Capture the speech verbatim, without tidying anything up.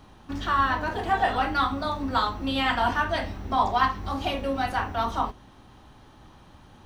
ค่ะก็คือถ้าเกิดว่าน้องนมบล็อกเนี่ยแล้วถ้าเกิดบอกว่าโอเคดูมาจากบล็อกของ